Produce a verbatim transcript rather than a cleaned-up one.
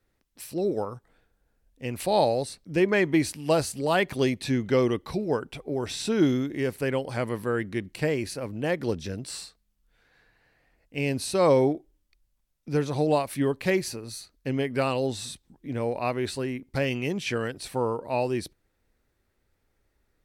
floor and falls, they may be less likely to go to court or sue if they don't have a very good case of negligence. And so there's a whole lot fewer cases, and McDonald's, you know, obviously paying insurance for all these